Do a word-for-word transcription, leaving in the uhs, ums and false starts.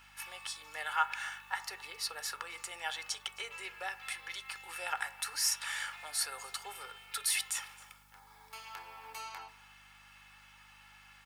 qui mènera atelier sur la sobriété énergétique et débat public ouvert à tous. On se retrouve tout de suite.